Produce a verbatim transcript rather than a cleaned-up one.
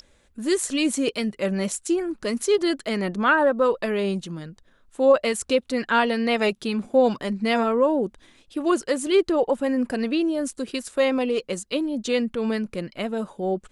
This Lizzie and Ernestine considered an admirable arrangement, for as Captain Allen never came home and never wrote, he was as little of an inconvenience to his family as any gentleman can ever hope